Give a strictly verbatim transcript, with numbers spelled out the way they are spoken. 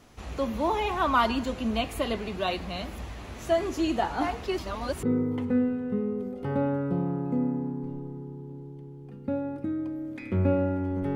तो वो है हमारी जो कि नेक्स्ट सेलिब्रिटी ब्राइड है, संजीदा। Thank you.